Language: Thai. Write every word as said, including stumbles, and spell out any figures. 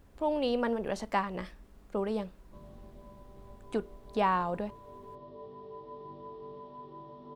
พรุ่งนี้มันวันหยุดราชการนะรู้ได้ยังหยุดยาวด้วย